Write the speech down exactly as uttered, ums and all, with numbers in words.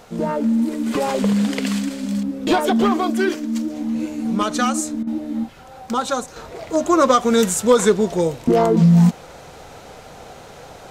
Just prend ventil. Machas. Machas. O qu'on va qu'on est disposé pour quoi?